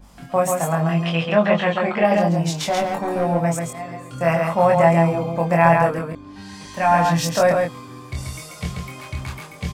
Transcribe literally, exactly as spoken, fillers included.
Postala nekih događaja koji građani iščekuju, se hodaju po gradovi, traže što je